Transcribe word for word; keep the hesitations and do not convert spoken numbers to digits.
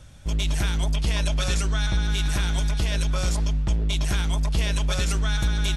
Getting high off the cannabis, open in the ride. Getting high off the cannabis, getting high off the cannabis, open in the ride.